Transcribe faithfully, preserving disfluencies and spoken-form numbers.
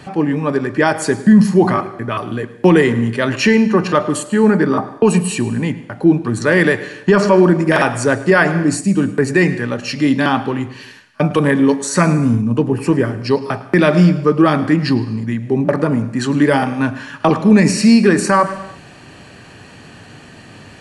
Napoli, una delle piazze più infuocate dalle polemiche. Al centro c'è la questione della posizione netta contro Israele e a favore di Gaza, che ha investito il presidente dell'Arcigay Napoli, Antonello Sannino, dopo il suo viaggio a Tel Aviv durante i giorni dei bombardamenti sull'Iran. Alcune sigle S A P